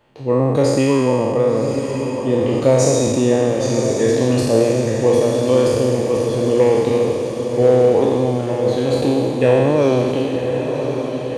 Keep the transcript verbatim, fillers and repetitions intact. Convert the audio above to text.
te ponen un castigo y bueno, ¿verdad? Y en tu casa sentían decir, esto no está bien, no puedo estar haciendo esto, no puedo estar haciendo lo otro, o como me mencionas tú, ya uno de adulto